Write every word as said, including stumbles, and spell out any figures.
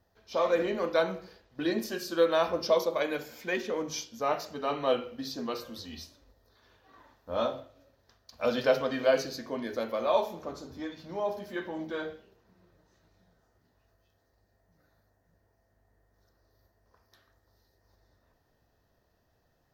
Schau da hin und dann blinzelst du danach und schaust auf eine Fläche und sagst mir dann mal ein bisschen, was du siehst. Ja? Also ich lasse mal die dreißig Sekunden jetzt einfach laufen, konzentriere dich nur auf die vier Punkte.